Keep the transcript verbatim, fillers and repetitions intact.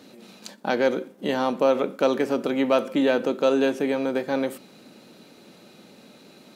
अगर यहाँ पर कल के सत्र की बात की जाए तो कल जैसे कि हमने देखा निफ्टी